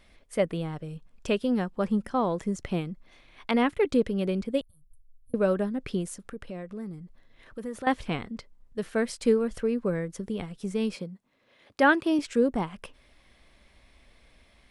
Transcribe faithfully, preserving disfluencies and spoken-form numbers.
said the abbé, taking up what he called his pen, and after dipping it into the ink, he wrote on a piece of prepared linen, with his left hand, the first two or three words of the accusation. Dantès drew back,